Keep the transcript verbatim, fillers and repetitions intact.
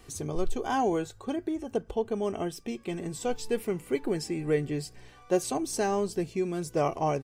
similar to ours, could it be that the Pokemon are speaking in such different frequency ranges that some sounds the humans that are